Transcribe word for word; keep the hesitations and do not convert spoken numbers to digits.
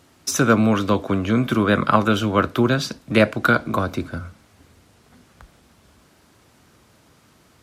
A la resta de murs del conjunt trobem altres obertures d'època gòtica.